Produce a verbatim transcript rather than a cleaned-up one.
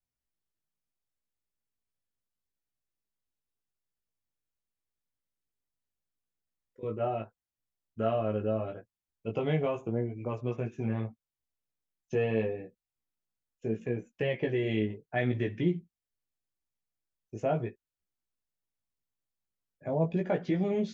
Pô, da, da hora, da hora. Eu também gosto, também gosto bastante de cinema. Você, você, você tem aquele IMDb, você sabe? É um aplicativo,